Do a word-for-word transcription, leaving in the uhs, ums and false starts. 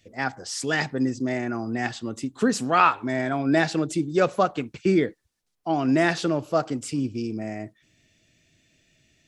after slapping this man on national T V. Chris Rock, man, on national T V, your fucking peer on national fucking T V, man.